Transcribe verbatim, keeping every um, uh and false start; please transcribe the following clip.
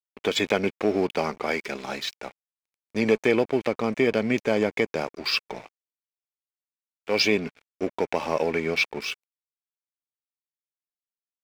mutta sitä nyt puhutaan kaikenlaista, niin ettei lopultakaan tiedä mitä ja ketä uskoa. Tosin ukkopaha oli joskus